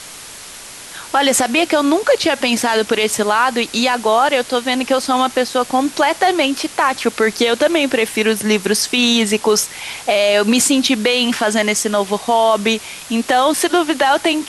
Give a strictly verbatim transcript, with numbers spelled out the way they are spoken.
Olha, sabia que eu nunca tinha pensado por esse lado e agora eu tô vendo que eu sou uma pessoa completamente tátil, porque eu também prefiro os livros físicos, é, eu me senti bem fazendo esse novo hobby. Então, se duvidar, eu tenho